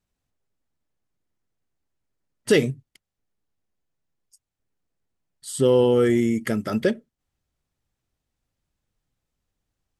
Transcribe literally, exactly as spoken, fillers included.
Sí, soy cantante.